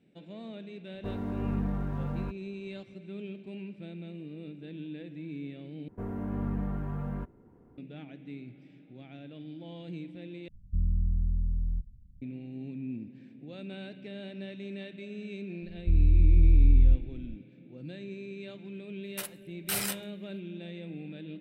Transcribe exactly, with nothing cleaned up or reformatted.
غالب لكم وإن يخذلكم فمن ذا الذي ينصركم بعده وعلى الله فليتوكل المؤمنون. وما كان لنبي أن يغل ومن يغل يأت بما غل يوم القيامة